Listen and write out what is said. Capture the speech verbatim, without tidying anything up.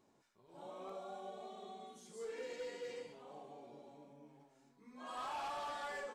Home, sweet home, my